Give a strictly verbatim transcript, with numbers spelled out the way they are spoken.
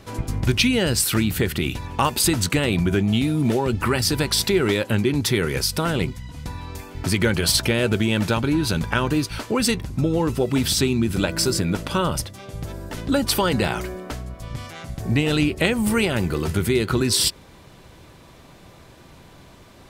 The G S three fifty ups its game with a new, more aggressive exterior and interior styling. Is it going to scare the B M Ws and Audis, or is it more of what we've seen with Lexus in the past? Let's find out. Nearly every angle of the vehicle is